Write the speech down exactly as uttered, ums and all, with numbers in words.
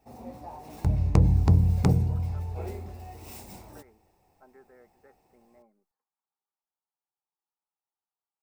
under their existing names.